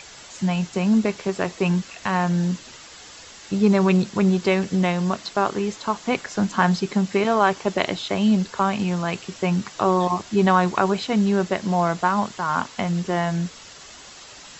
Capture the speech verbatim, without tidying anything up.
fascinating because I think, um, you know, when when you don't know much about these topics, sometimes you can feel like a bit ashamed, can't you? Like you think, oh, you know, I, I wish I knew a bit more about that. And um,